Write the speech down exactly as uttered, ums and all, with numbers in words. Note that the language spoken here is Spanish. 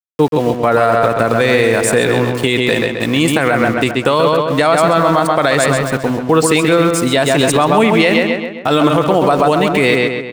como para tratar de hacer un hit en, en Instagram, en TikTok. Ya va a ser algo más para eso, o sea, como puros singles. Y ya si les va muy bien, a lo mejor como Bad Bunny, que